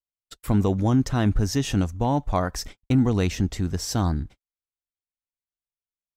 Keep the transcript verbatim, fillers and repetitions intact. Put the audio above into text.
from the one-time position of ballparks in relation to the Sun.